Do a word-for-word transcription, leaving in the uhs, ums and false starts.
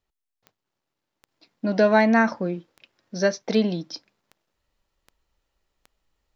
ну давай нахуй застрелить